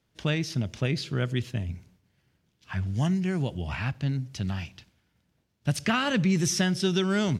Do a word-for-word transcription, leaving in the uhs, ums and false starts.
place and a place for everything. I wonder what will happen tonight. That's got to be the sense of the room.